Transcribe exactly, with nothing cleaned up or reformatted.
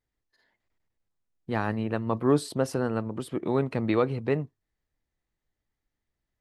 يعني لما بروس مثلا، لما بروس وين كان بيواجه بن،